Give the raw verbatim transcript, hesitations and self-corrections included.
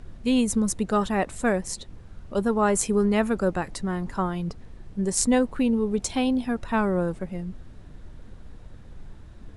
These must be got out first, otherwise he will never go back to mankind, and the Snow Queen will retain her power over him.